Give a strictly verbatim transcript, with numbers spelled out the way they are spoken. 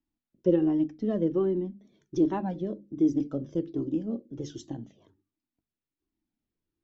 pero a la lectura de Boehme llegaba yo desde el concepto griego de sustancia.